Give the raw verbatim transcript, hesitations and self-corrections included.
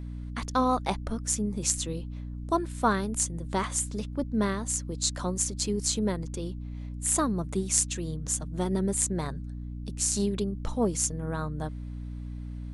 At all epochs in history, one finds in the vast liquid mass which constitutes humanity some of these streams of venomous men, exuding poison around them.